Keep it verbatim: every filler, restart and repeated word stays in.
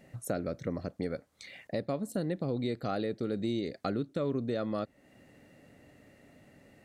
සල්වතුර මහත්මියව. ඇය පවසන්නේ පහුගිය කාලය තුළදී අලුත් අවුරුද්දේ අම්මා